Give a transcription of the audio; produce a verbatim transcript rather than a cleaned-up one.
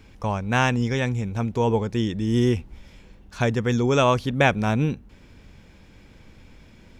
ก่อนหน้านี้ก็ยังเห็นทำตัวปกติดีใครจะไปรู้เราคิดแบบนั้น